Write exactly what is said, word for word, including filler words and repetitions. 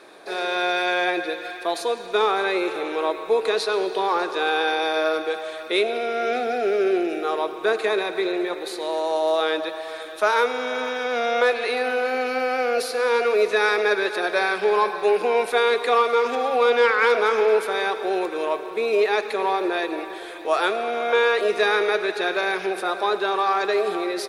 فصب عليهم ربك سوط عذاب إن ربك لبالمرصاد فأما الإنسان إذا ما ابتلاه ربه فأكرمه ونعمه فيقول ربي أكرمن وأما إذا ما ابتلاه فقدر عليه رزقه